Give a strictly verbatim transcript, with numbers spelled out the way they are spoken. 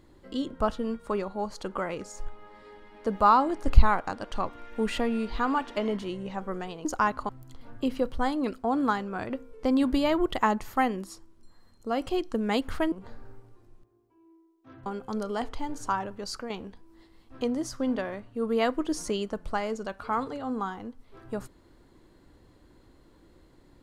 Eat button for your horse to graze. The bar with the carrot at the top will show you how much energy you have remaining. Icon. If you're playing in online mode, then you'll be able to add friends. Locate the Make Friend on, on the left hand side of your screen. In this window, you'll be able to see the players that are currently online, your